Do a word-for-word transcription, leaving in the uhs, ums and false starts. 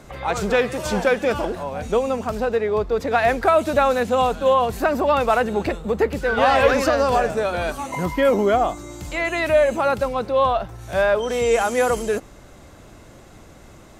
아 진짜 일 등 진짜 일 등 했다고? 어, 네. 너무너무 감사드리고 또 제가 M 카운트다운에서 또 수상 소감을 말하지 못했, 못했기 때문에 아, 여기 있어서 말했어요. 네. 몇 개월 후야? 일 위를 받았던 것도 에, 우리 아미 여러분들